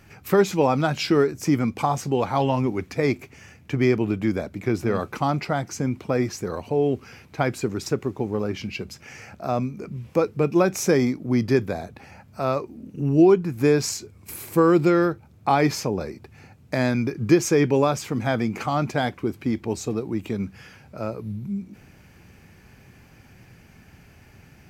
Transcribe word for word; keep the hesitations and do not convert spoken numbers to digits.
First of all, I'm not sure it's even possible how long it would take to be able to do that, because there are contracts in place, there are whole types of reciprocal relationships. Um, but, but let's say we did that. Uh, would this further isolate and disable us from having contact with people so that we can uh,